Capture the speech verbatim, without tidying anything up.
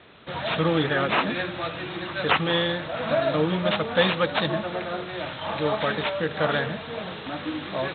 शुरू हुई है आज से। इसमें नौवीं में सत्ताईस बच्चे हैं जो पार्टिसिपेट कर रहे हैं और